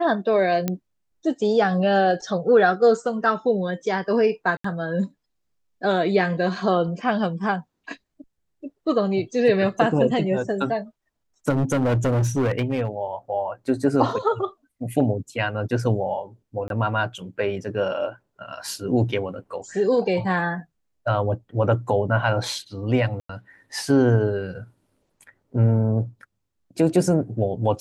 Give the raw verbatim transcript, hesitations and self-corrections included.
看很多人自己养的宠物，然后送到父母的家，都会把他们呃养得很胖很胖。不懂你就是有没有发生在你的身上？这个、真真的真的是，因为我我就就是回父母家呢，就是我我的妈妈准备这个呃食物给我的狗，食物给它。呃，我我的狗呢，它的食量呢是，嗯，就就是我我